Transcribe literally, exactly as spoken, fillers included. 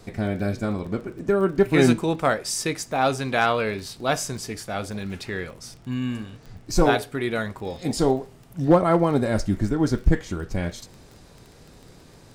it kind of dies down a little bit. But there are different... Here's the cool part. six thousand dollars, less than six thousand dollars in materials. Mm. So that's pretty darn cool. And so what I wanted to ask you, because there was a picture attached